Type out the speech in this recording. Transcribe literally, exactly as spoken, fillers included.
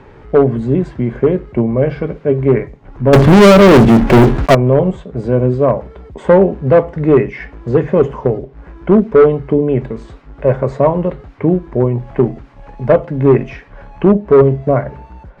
Of this we had to measure again. But we are ready to announce the result. So depth gauge, the first hole, two point two meters, echo sounder two point two, depth gauge two point nine,